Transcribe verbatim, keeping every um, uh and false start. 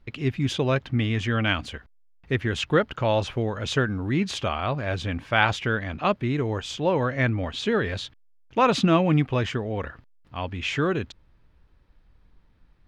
if you select me as your announcer. If your script calls for a certain read style, as in faster and upbeat or slower and more serious, let us know when you place your order. I'll be sure to